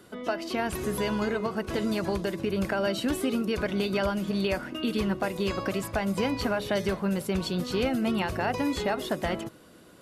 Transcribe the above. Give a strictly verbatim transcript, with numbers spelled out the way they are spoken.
Пакча астызе мыры вахыттылне болдыр пирин калашу сиринбе бірле ялан хиллех. Ирина Паргеева, корреспондент, Чаваш радио хумесем шинче, меня кадын шав шатать.